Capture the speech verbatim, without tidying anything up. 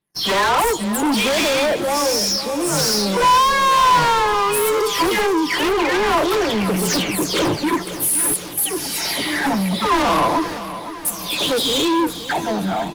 Yeah, you did it! Oh, I don't know.